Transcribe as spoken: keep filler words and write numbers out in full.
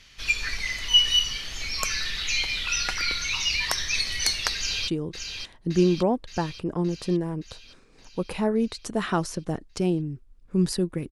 shield, and being brought back in honour to Nantes, were carried to the house of that dame, whom so great